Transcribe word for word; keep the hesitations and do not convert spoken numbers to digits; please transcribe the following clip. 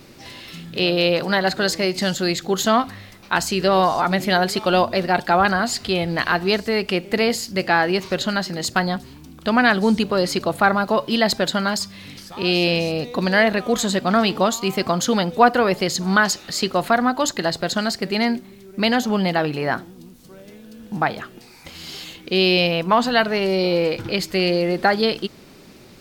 Eh, una de las cosas que ha dicho en su discurso ha sido, ha mencionado al psicólogo Edgar Cabanas, quien advierte de que tres de cada diez personas en España toman algún tipo de psicofármaco y las personas eh, con menores recursos económicos, dice, consumen cuatro veces más psicofármacos que las personas que tienen menos vulnerabilidad. Vaya. Eh, vamos a hablar de este detalle y